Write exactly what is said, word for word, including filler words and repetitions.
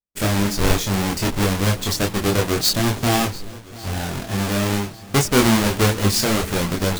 foam insulation and T P O rip just like we did over at Stonecroft. Uh, and then this building will get a solar field that goes